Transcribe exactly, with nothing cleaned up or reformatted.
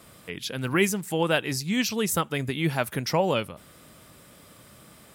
And the reason for that is usually something that you have control over.